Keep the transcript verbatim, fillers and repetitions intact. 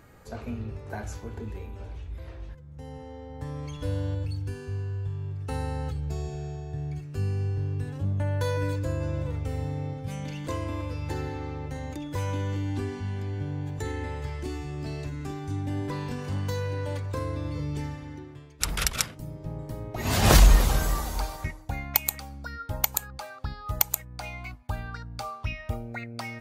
I think that's for today.